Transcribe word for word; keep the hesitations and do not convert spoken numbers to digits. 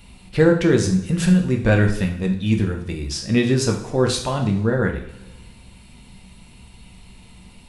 Character is an infinitely better thing than either of these, and it is of corresponding rarity.